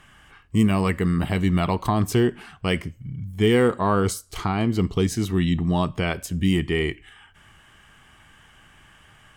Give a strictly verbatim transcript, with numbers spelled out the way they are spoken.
you know, like a heavy metal concert, like there are times and places where you'd want that to be a date.